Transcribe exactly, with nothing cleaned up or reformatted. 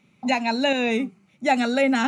อย่างงั้นเลย อย่างงั้นเลยนะ